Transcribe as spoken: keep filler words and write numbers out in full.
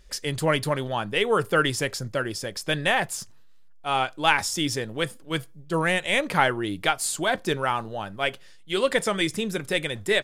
in twenty twenty-one. They were thirty-six and thirty-six. The Nets uh, last season with, with Durant and Kyrie got swept in round one. Like, you look at some of these teams that have taken a dip.